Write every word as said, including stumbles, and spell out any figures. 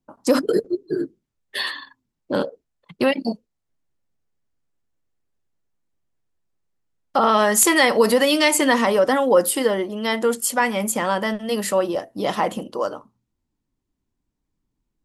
就嗯，因为呃，现在我觉得应该现在还有，但是我去的应该都是七八年前了，但那个时候也也还挺多的。